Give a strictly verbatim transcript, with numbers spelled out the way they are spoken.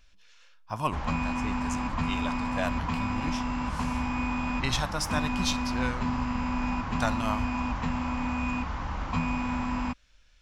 Hát valóban, tehát létezik élet a termen kívül is. És hát aztán egy kicsit ö, utána